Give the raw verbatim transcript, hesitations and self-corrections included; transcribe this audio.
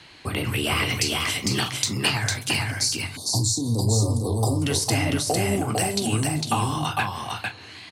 But in reality, not arrogance. And seeing the world, understand all that you are.